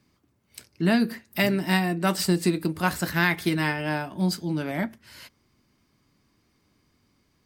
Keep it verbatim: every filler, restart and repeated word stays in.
Leuk. En uh, dat is natuurlijk een prachtig haakje naar uh, ons onderwerp.